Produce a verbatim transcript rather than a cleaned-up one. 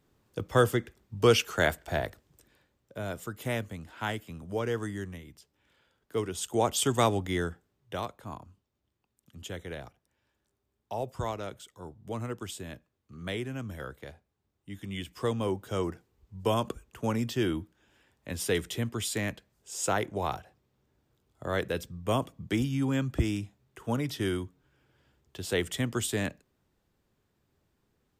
The perfect bushcraft pack uh, for camping, hiking, whatever your needs. Go to squatch survival gear dot com and check it out. All products are one hundred percent made in America. You can use promo code B U M P twenty-two and save ten percent site-wide. All right, that's BUMP, B U M P twenty-two to save ten percent